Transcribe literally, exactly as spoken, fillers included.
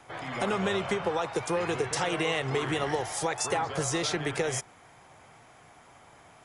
I know many people like to throw to the tight end, maybe in a little flexed out position because